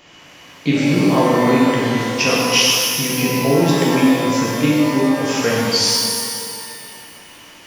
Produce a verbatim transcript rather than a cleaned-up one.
If you are worried to be judged, you can always do it with a big group of friends.